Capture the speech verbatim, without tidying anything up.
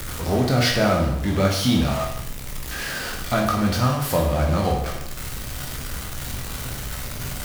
Roter Stern über China. Ein Kommentar von Rainer Rupp.